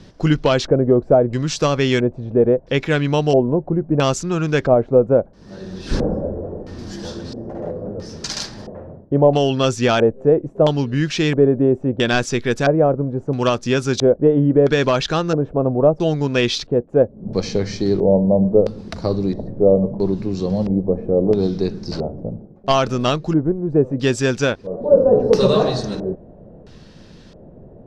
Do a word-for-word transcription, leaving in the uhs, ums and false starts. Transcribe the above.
Kulüp Başkanı Göksel Gümüşdağ ve yöneticileri Ekrem İmamoğlu'nu kulüp binasının önünde karşıladı. İmamoğlu'na ziyarette İstanbul Büyükşehir Belediyesi Genel Sekreter Yardımcısı Murat Yazıcı ve İ B B Başkan Danışmanı Murat Ongun'la eşlik etti. Başakşehir o anlamda kadro istikrarını koruduğu zaman iyi başarılar elde etti zaten. Ardından kulübün müzesi gezildi.